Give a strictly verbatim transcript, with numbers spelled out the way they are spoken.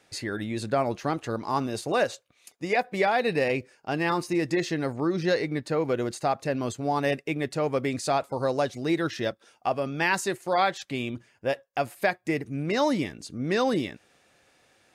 here, to use a Donald Trump term, on this list. The F B I today announced the addition of Ruja Ignatova to its top ten most wanted, Ignatova being sought for her alleged leadership of a massive fraud scheme that affected millions, millions